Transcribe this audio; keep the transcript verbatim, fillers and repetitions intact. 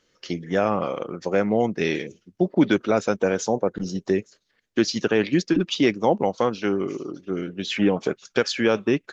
qu'il y a euh, vraiment des, beaucoup de places intéressantes à visiter. Je citerai juste deux petits exemples. Enfin, je, je, je suis en fait persuadé